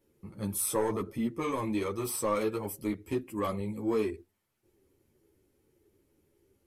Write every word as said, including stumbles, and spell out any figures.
and saw the people on the other side of the pit running away.